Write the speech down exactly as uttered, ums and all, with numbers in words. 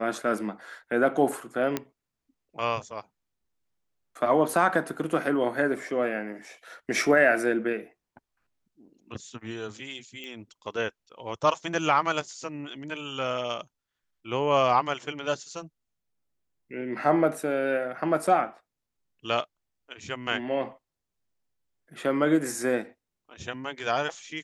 ملهاش لازمه، ده كفر فاهم. اه صح. فهو بصراحه كانت فكرته حلوه وهادف شويه يعني، مش مش واقع زي الباقي. بس بي- في في انتقادات. هو تعرف مين اللي عمل اساسا، مين ال- اللي هو عمل الفيلم ده اساسا؟ محمد س... محمد سعد. لا، هشام ماجد. امال هشام ماجد ازاي؟ هشام ماجد، عارف شيك؟